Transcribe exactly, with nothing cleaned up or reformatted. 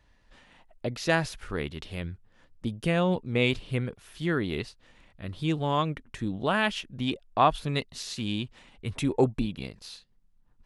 exasperated him. The gale made him furious, and he longed to lash the obstinate sea into obedience.